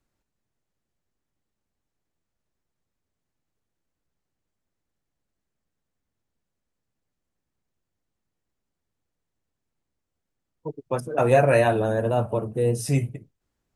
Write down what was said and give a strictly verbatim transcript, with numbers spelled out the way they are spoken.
Pues la vida real, la verdad, porque sí.